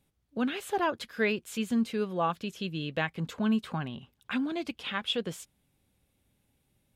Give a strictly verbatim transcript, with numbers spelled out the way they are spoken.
When I set out to create Season two of Lofty T V back in twenty twenty, I wanted to capture the